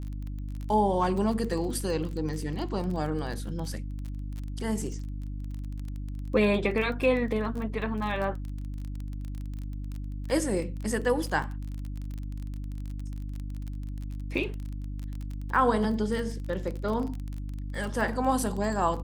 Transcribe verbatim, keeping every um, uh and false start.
O alguno que te guste de los que mencioné, podemos jugar uno de esos, no sé. ¿Qué decís? Pues yo creo que el de dos mentiras, una verdad. Ese, ese te gusta. Sí. Ah, bueno, entonces, perfecto. ¿Sabes cómo se juega? O